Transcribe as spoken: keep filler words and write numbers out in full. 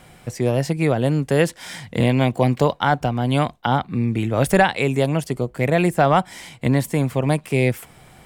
ciudades equivalentes en cuanto a tamaño a Bilbao. Este era el diagnóstico que realizaba en este informe que